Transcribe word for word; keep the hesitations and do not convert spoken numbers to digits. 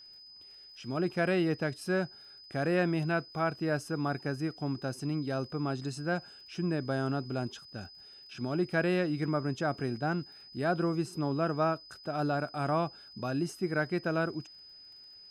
Shimoliy Koreya yetakchisi Koreya Mehnat partiyasi markaziy qo'mitasining yalpi majlisida shunday bayonot bilan chiqdi. Shimoliy Koreya yigirma birinchi apreldan yadroviy sinovlar va qit'alararo ballistik raketalar